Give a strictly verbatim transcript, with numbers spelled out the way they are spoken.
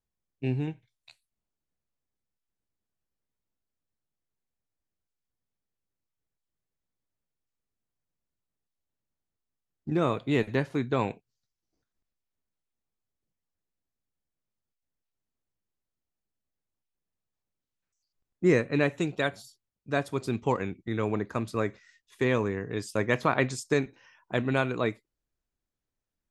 Mm-hmm. No, yeah, definitely don't. Yeah, and I think that's that's what's important, you know, when it comes to like failure. It's like that's why I just didn't I'm not like